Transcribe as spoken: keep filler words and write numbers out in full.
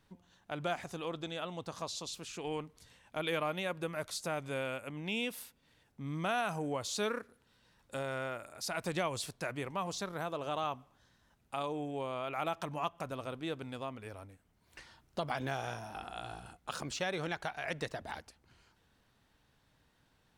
الباحث الأردني المتخصص في الشؤون الإيرانية. أبدأ معك أستاذ منيف، ما هو سر أه سأتجاوز في التعبير ما هو سر هذا الغرام أو العلاقة المعقدة الغربية بالنظام الإيراني؟ طبعا أخ مشاري، هناك عدة أبعاد.